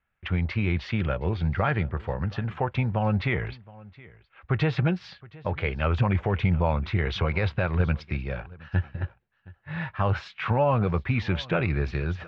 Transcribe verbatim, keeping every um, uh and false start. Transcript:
between T H C levels and driving performance in fourteen volunteers. Participants? Okay, now there's only fourteen volunteers, so I guess that limits the, uh, how strong of a piece of study this is.